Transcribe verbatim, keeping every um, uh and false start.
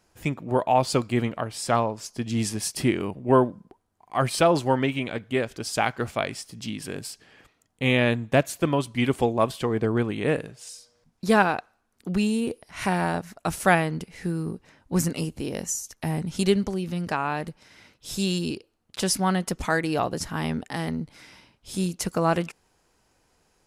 I think we're also giving ourselves to Jesus too. We're ourselves, we're making a gift, a sacrifice to Jesus. And that's the most beautiful love story there really is. Yeah. We have a friend who was an atheist and he didn't believe in God. He just wanted to party all the time, and he took a lot of